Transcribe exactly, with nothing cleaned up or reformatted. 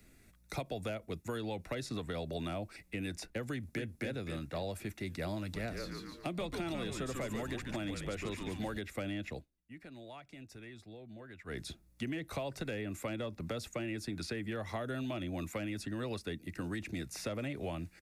Couple that with very low prices available now, and it's every bit better than one dollar fifty a gallon of gas. Yes. I'm Bill Connolly, a certified mortgage planning specialist with Mortgage Financial. You can lock in today's low mortgage rates. Give me a call today and find out the best financing to save your hard-earned money when financing real estate. You can reach me at seven eight one,